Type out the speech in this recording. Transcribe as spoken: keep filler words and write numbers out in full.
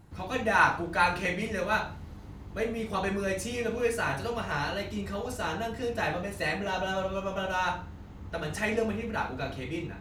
เขาก็ด่ากูกลางเคบินเลยว่าไม่มีความเป็นมืออาชีพแล้วผู้โดยสารจะต้องมาหาอะไรกินเขาอุตส่าห์นั่งเครื่องจ่ายมาเป็นแสนบลาบลาบลาบลาบลาแต่มันใช่เรื่องไม่ที่ด่ากูกลางเคบินอ่ะ